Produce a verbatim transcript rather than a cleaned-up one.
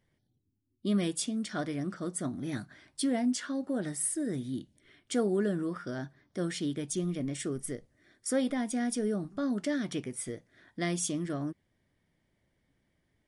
因为清朝的人口总量居然超过了四亿，这无论如何都是一个惊人的数字，所以大家就用爆炸这个词来形容